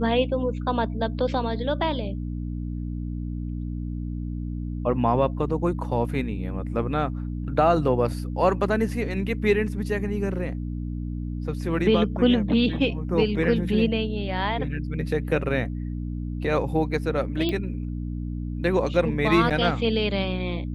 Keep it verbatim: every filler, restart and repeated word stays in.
भाई तुम उसका मतलब तो समझ लो पहले। और माँ बाप का तो कोई खौफ ही नहीं है, मतलब ना, डाल दो बस। और पता नहीं सी इनके पेरेंट्स भी चेक नहीं कर रहे हैं, सबसे बड़ी बात तो ये बिल्कुल है। भी पे- वो तो बिल्कुल पेरेंट्स भी भी नहीं है यार। पेरेंट्स भी नहीं चेक कर रहे हैं क्या हो कैसे रहा, नहीं, लेकिन देखो अगर मेरी छुपा है ना। कैसे ले रहे हैं।